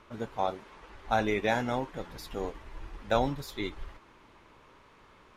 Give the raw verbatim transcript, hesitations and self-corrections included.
the call, Ali ran out of the store, down the street.